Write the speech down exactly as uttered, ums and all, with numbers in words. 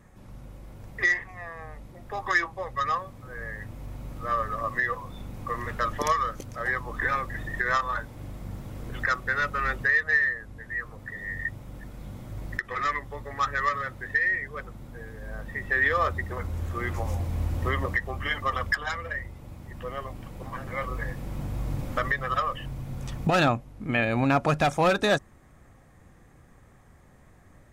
Eh, un poco y un poco, ¿no? Eh, la, los amigos con Metalfor habíamos quedado que si se daba el, el campeonato en el T N teníamos que, que poner un poco más de verde al P C y bueno, eh, así se dio, así que bueno, tuvimos, tuvimos que cumplir con la palabra y, y poner un poco más de verde también a la dos. Bueno, una apuesta fuerte.